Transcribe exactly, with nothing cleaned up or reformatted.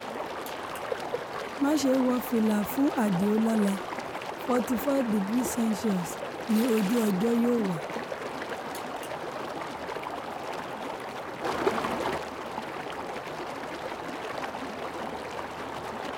Máṣe wọ fìlà fún Àdìó lọ́la, forty-five degrees Celsius ni ojú ọjọ́ yóò wà.